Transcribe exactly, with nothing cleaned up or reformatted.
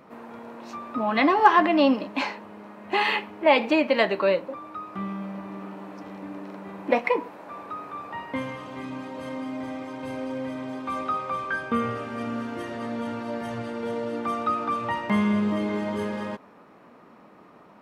මොනනව අහගෙන ඉන්නේ. ලැජ්ජ හිතලාද කොහෙද? දැක්කද?